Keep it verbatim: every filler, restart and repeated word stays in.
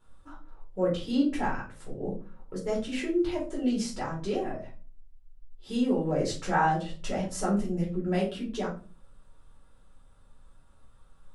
What he tried for was that you shouldn't have the least idea. He always tried to add something that would make you jump.